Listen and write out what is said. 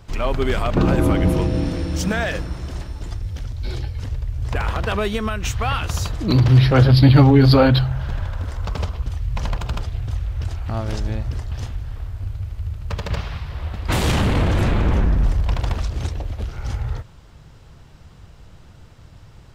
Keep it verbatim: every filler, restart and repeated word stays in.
Ich glaube, wir haben Alpha gefunden. Schnell! Da hat aber jemand Spaß. Ich weiß jetzt nicht mehr, wo ihr seid. A W W.